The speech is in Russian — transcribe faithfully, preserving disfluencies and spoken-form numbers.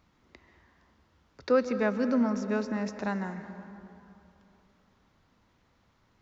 кто тебя выдумал звездная страна